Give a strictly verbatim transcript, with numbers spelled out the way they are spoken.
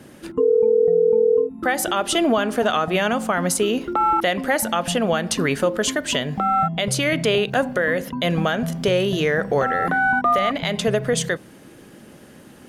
Press option one for the Aviano Pharmacy, then press option one to refill prescription. Enter your date of birth in month, day, year order. Then enter the prescription.